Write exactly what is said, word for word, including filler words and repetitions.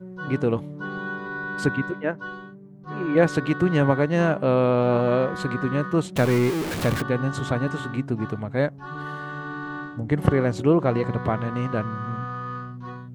Gitu loh. Segitunya. Iya segitunya makanya, eee, segitunya tuh cari cari kerjaan susahnya tuh segitu gitu makanya, mungkin freelance dulu kali ya ke depannya nih dan